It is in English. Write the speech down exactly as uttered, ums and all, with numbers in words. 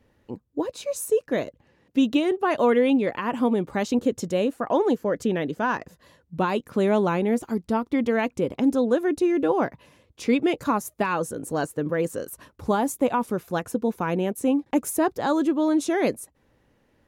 What's your secret? Begin by ordering your at-home impression kit today for only fourteen ninety-five. Byte Clear aligners are doctor-directed and delivered to your door. Treatment costs thousands less than braces. Plus, they offer flexible financing, accept eligible insurance.